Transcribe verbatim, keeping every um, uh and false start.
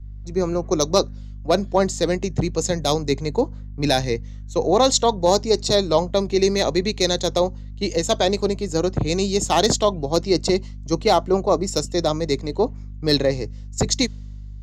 भी हम लोग को लगभग one point seven three percent down देखने को मिला है। सो ओवरऑल स्टॉक बहुत ही अच्छा है। लॉन्ग टर्म के लिए मैं अभी भी कहना चाहता हूँ कि ऐसा पैनिक होने की ज़रूरत है नहीं। ये सारे स्टॉक बहुत ही अच्छे जो कि आप लोगों को अभी सस्ते दाम में देखने को मिल रहे हैं। सिक्सटी